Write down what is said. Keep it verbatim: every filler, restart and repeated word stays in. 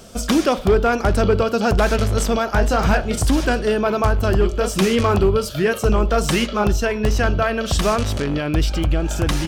Das tut doch für dein Alter bedeutet halt leider, dass es für mein Alter halt nichts tut, denn in meinem Alter juckt das niemand. Du bist vierzehn und das sieht man, ich häng nicht an deinem Schwanz, ich bin ja nicht die ganze Liebe.